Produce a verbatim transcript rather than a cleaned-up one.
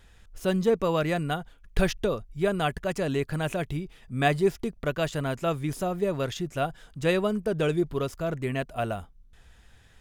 संजय पवार यांना ठष्ट या नाटकाच्या लेखनासाठी मॅजेस्टिक प्रकाशनाचा विसाव्या वर्षीचा जयवंत दळवी पुरस्कार देण्यात आला.